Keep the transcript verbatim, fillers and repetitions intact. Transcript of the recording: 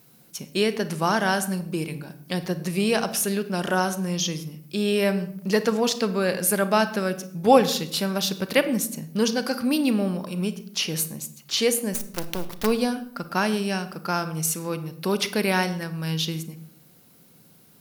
И это два разных берега. Это две абсолютно разные жизни. И для того, чтобы зарабатывать больше, чем ваши потребности, нужно как минимум иметь честность. Честность про то, кто я, какая я, какая у меня сегодня точка реальная в моей жизни.